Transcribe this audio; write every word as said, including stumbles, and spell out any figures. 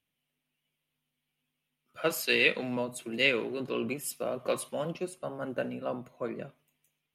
Va ser un mausoleu del bisbe que els monjos van mantenir a l'ampolla.